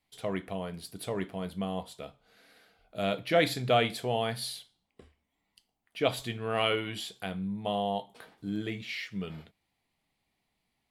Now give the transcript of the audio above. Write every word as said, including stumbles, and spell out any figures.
Torrey Pines, the Torrey Pines master. Uh, Jason Day twice, Justin Rose and Mark Leishman.